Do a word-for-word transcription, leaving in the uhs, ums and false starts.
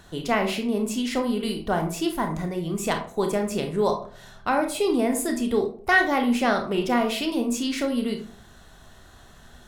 美债十年期收益率短期反弹的影响或将减弱，而去年四季度大概率上美债十年期收益率